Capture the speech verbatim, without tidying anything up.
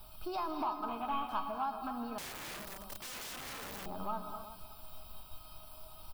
พี่แอมบอกมาเลยก็ได้ค่ะเพราะว่ามันมีหลายว่า